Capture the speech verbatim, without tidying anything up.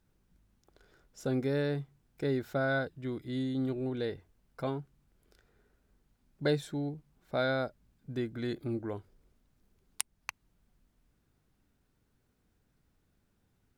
Sengge kei fa ju i nyugu le kan kpai su fa degle ngluang.